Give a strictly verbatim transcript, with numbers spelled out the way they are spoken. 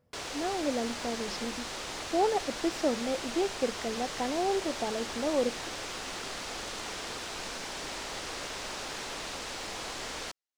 நான் உங்கள் லலிதா வைஷ்ணவி. போன எபிசோடில் இதே கிற்கல்ல கனவுன்ற தலைப்பில் ஒரு